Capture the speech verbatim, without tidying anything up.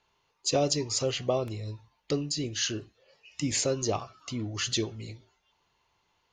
嘉靖三十八年，登进士第三甲第五十九名。